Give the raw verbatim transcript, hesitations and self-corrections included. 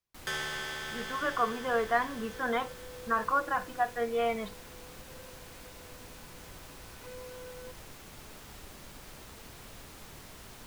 YouTubeko bideoetan gizonek narkotrafikatzaileen